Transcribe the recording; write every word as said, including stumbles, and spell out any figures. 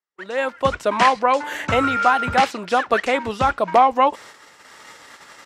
Live for tomorrow. Anybody got some jumper cables I could borrow?